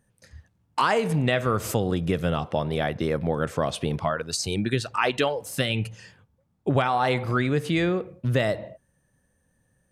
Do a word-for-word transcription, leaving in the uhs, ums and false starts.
I've never fully given up on the idea of Morgan Frost being part of this team because I don't think, while I agree with you that